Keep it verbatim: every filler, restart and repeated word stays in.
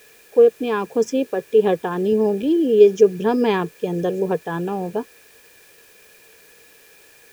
कोई अपनी आँखों से ही पट्टी हटानी होगी। ये जो भ्रम है आपके अंदर वो हटाना होगा।